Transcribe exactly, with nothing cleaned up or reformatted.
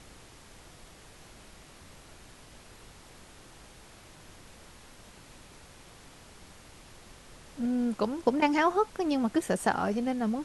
Ừm, cũng cũng đang háo hức á, nhưng mà cứ sợ sợ cho nên là muốn